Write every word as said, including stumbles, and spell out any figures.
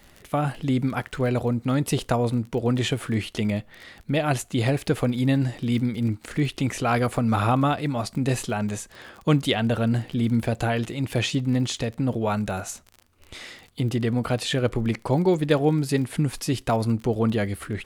Etwa leben aktuell rund neunzigtausend burundische Flüchtlinge. Mehr als die Hälfte von ihnen leben im Flüchtlingslager von Mahama im Osten des Landes und die anderen leben verteilt in verschiedenen Städten Ruandas. In die Demokratische Republik Kongo wiederum sind fünfzigtausend Burundier geflüchtet.